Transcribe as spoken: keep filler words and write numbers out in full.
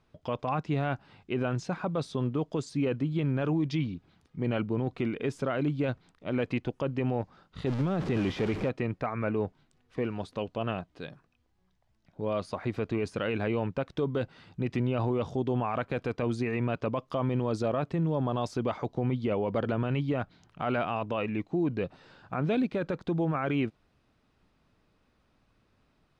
مقاطعتها إذا انسحب الصندوق السيادي النرويجي من البنوك الإسرائيلية التي تقدم خدمات لشركات تعمل في المستوطنات. وصحيفة إسرائيل هيوم تكتب: نتنياهو يخوض معركة توزيع ما تبقى من وزارات ومناصب حكومية وبرلمانية على أعضاء الليكود. عن ذلك تكتب معريف: